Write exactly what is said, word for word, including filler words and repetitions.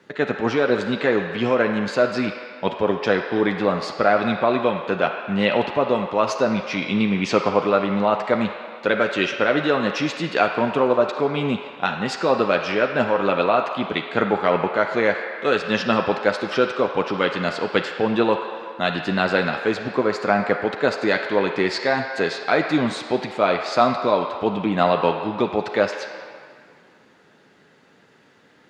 Takéto požiare vznikajú vyhorením sadzí. Odporúčajú kúriť len správnym palivom, teda nie odpadom, plastami či inými vysokohodľavými látkami. Treba tiež pravidelne čistiť a kontrolovať komíny a neskladovať žiadne horľavé látky pri krboch alebo kachliach. To je z dnešného podcastu všetko. Počúvajte nás opäť v pondelok. Nájdete nás aj na facebookovej stránke podcasty Aktuality bodka es ká, cez iTunes, Spotify, SoundCloud, Podbean alebo Google Podcasts.